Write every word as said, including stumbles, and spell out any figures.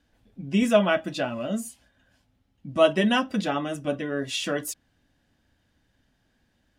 These are my pajamas, but they're not pajamas, but they're shirts.